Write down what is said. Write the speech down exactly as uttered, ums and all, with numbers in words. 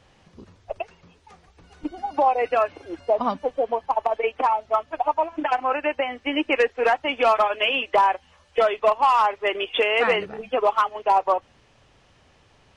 وارداتی که مصوبه کنگان شد. اولا در مورد بنزینی که به صورت یارانه‌ای در جایگاه ها عرضه میشه، بنزینی که با همون در واقع